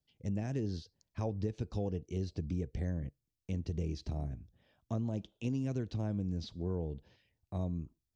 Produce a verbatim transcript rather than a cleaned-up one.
And that is how difficult it is to be a parent in today's time. Unlike any other time in this world, um,